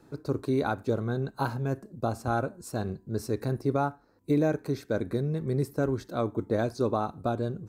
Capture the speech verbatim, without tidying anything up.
تركي أب جرمن أحمد باسار سن مس كنتيبا إلر كشبرغن منستر وشت أو قديات زوبا بادن